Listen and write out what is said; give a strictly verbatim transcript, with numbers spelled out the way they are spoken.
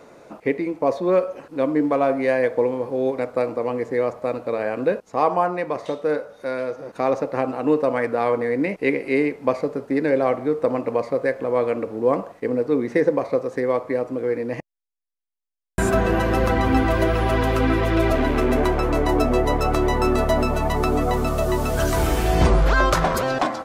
හෙටින් පසුව ගම්බිම් බලා ගිය අය කොළඹ හෝ නැත්නම් තමන්ගේ සේවාස්ථාන කරා යන්න සාමාන්‍ය බස් රථ කාලසටහන් අනුව තමයි ධාවනය වෙන්නේ. ඒ ඒ බස් රථ තියෙන වෙලාවට ගියොත් තමන්ට බස් රථයක් ලබා ගන්න පුළුවන්. එහෙම නැත්නම් විශේෂ බස් රථ සේවා ක්‍රියාත්මක වෙන්නේ නැහැ.